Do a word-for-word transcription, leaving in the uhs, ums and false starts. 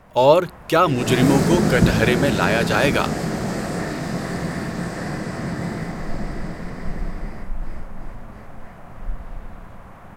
اور کیا مجرموں کو کٹہرے میں لایا جائے گا؟